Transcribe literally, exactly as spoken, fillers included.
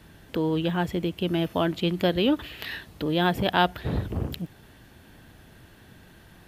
तो यहाँ से देखिए मैं फ़ॉन्ट चेंज कर रही हूँ। तो यहाँ से आप